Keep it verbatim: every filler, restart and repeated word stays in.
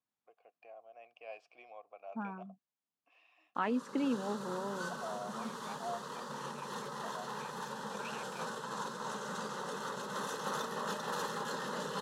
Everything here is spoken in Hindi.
खट्टे आम है ना, इनकी आइसक्रीम और बना हाँ। देना। आइसक्रीम, ओहो। हाँ,